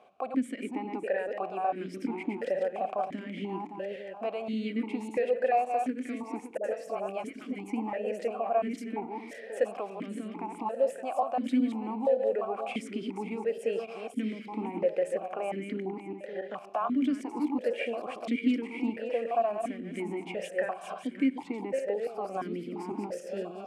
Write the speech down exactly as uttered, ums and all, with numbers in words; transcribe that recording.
Pojďme se i tentokrát podívat na stručný přehled reportáží. Vedení Jihočeského kraje se setkalo se starosty měst obcí na Jindřichohradsku. Centrum Bazilka slavnostně otevřelo novou budovu v Českých Budějovicích. Domov tu najde deset klientů. A v Táboře se uskuteční už třetí ročník konference Vize Česka. Opět přijede spoustu známých osobností.